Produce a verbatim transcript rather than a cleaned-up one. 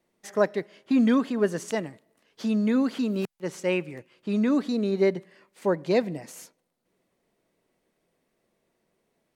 collector, he knew he was a sinner. He knew he needed a Savior. He knew he needed forgiveness.